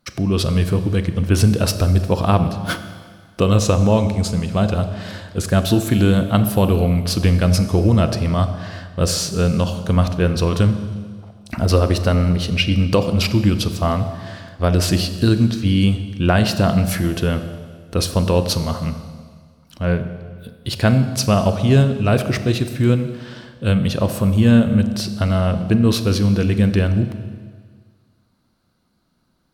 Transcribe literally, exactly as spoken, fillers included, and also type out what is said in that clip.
spurlos an mir vorübergeht. Und wir sind erst beim Mittwochabend. Donnerstagmorgen ging es nämlich weiter. Es gab so viele Anforderungen zu dem ganzen Corona-Thema, was äh, noch gemacht werden sollte. Also habe ich dann mich entschieden, doch ins Studio zu fahren, weil es sich irgendwie leichter anfühlte, das von dort zu machen. Weil ich kann zwar auch hier Live-Gespräche führen, äh, mich auch von hier mit einer Windows-Version der legendären Moop